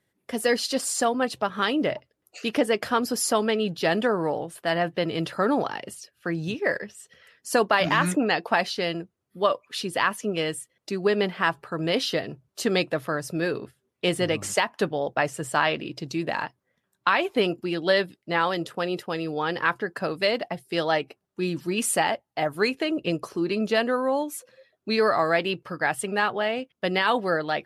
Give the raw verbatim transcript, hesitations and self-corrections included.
because there's just so much behind it, because it comes with so many gender roles that have been internalized for years. So by mm-hmm. asking that question, what she's asking is, do women have permission to make the first move? Is it mm-hmm. acceptable by society to do that? I think we live now in twenty twenty-one after COVID. I feel like we reset everything, including gender roles. We were already progressing that way, but now we're like